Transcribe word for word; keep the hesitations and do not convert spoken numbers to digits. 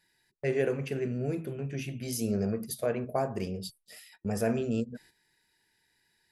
É, geralmente ele é muito, muito gibizinho, né? Muita história em quadrinhos. Mas a menina